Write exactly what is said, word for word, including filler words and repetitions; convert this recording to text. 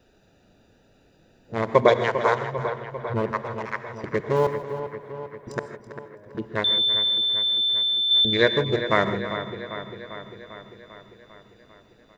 Eee, kebanyakan menurut aku musik itu bisa dilihat tuh bukan